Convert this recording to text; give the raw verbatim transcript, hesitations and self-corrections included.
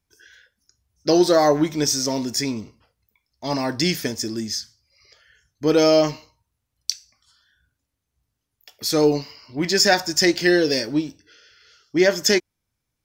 those are our weaknesses on the team, on our defense at least. But uh, so we just have to take care of that. We we have to take